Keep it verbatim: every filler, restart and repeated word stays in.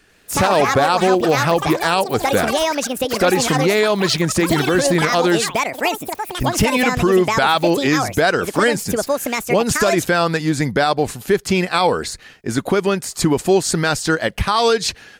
Tell Babbel will help you out with that. Studies from Yale, Michigan State University, and others continue to prove Babbel is better. For instance, one study found that using Babbel for fifteen hours is equivalent to a full semester at college.